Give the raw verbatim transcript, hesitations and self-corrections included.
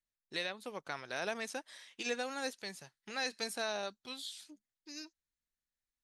Le da un sofacama, le da la mesa y le da una despensa. Una despensa, pues, mm,